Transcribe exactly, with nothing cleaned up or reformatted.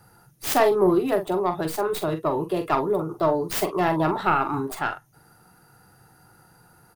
細妹約咗我去深水埗嘅九龍道食晏飲下午茶。